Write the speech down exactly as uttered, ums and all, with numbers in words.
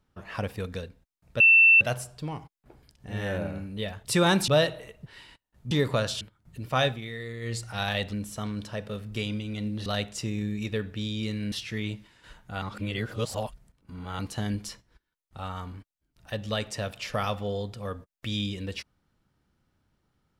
how to feel good. But that's tomorrow. And yeah, yeah. to answer, but to your question, in five years, I did some type of gaming and like to either be in the industry, uh, content. Um, I'd like to have traveled or be in the